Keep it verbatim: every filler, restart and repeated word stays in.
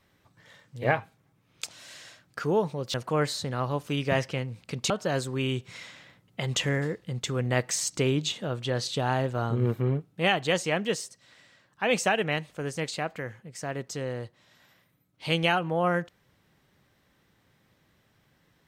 Yeah. yeah. Cool. Well, of course, you know, hopefully you guys can continue as we enter into a next stage of Just Jive. Um, mm-hmm. Yeah, Jesse, I'm just, I'm excited, man, for this next chapter. Excited to hang out more.